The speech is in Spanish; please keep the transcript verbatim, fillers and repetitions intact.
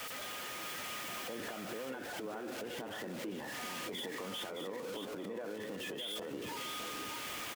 El campeón actual es Argentina, que se consagró por primera vez en su historia.